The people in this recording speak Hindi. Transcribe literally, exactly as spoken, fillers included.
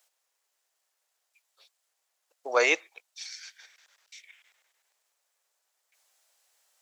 वही